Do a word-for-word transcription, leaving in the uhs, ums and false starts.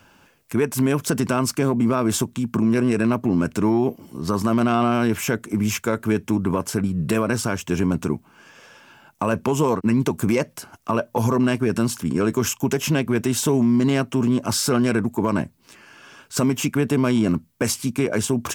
Květ zmijovce titánského bývá vysoký průměrně jeden a půl metru, zaznamenána je však i výška květu dva celá devadesát čtyři metru. Ale pozor, není to květ, ale ohromné květenství, jelikož skutečné květy jsou miniaturní a silně redukované. Samičí květy mají jen pestíky a jsou